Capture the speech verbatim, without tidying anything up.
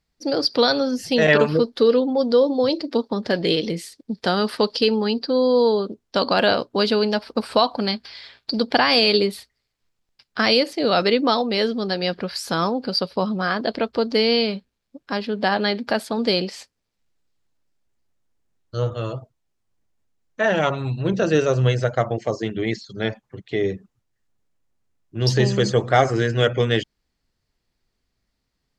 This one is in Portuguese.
Os meus planos, assim, É, para o o meu... futuro mudou muito por conta deles. Então eu foquei muito. Então, agora, hoje eu ainda eu foco, né? Tudo para eles. Aí, assim, eu abri mão mesmo da minha profissão, que eu sou formada, para poder ajudar na educação deles. Aham. É, muitas vezes as mães acabam fazendo isso, né? Porque, não sei se foi Sim. seu caso, às vezes não é planejado,